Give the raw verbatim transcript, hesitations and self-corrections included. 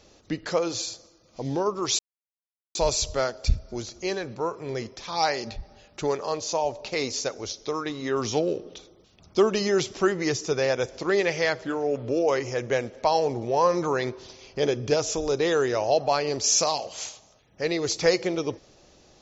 because a murder suspect was inadvertently tied to an unsolved case that was thirty years old. thirty years previous to that, a three and a half year old boy had been found wandering in a desolate area all by himself. And he was taken to the